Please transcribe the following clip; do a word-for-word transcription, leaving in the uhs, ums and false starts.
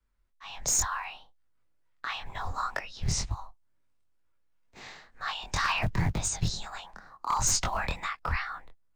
I am sorry. I am no longer useful. My entire purpose of healing, all stored in that ground,